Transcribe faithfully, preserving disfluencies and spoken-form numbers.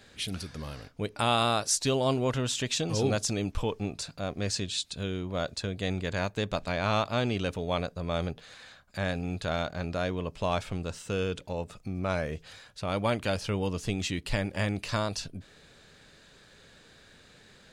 At the moment. We are still on water restrictions, oh. and that's an important uh, message to uh, to again get out there. But they are only level one at the moment, and uh, and they will apply from the third of May. So I won't go through all the things you can and can't